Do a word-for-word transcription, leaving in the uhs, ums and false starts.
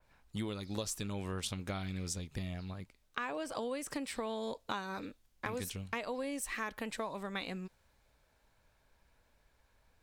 you were like lusting over some guy and it was like, damn, like. I was always control. Um, I was. Control. I always had control over my. Em-